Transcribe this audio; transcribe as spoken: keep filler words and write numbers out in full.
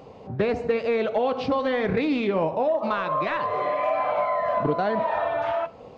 Desde el ocho de Río. Oh my God. Brutal.